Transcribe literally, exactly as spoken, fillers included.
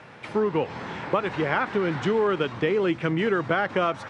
frugal. But if you have to endure the daily commuter backups,